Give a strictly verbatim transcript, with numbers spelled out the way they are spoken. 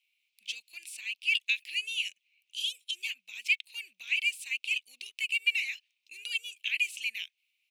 ᱡᱚᱠᱷᱚᱱ ᱥᱟᱭᱠᱮᱞ ᱟᱹᱠᱷᱨᱤᱧᱤᱭᱟᱹ ᱤᱧ ᱤᱧᱟᱹᱜ ᱵᱟᱡᱮᱴ ᱠᱷᱚᱱ ᱵᱟᱭᱨᱮ ᱥᱟᱭᱠᱮᱞ ᱩᱫᱩᱜ ᱛᱮᱜᱮ ᱢᱮᱱᱟᱭᱟ ᱩᱱᱫᱚ ᱤᱧᱤᱧ ᱟᱹᱲᱤᱥ ᱞᱮᱱᱟ ᱾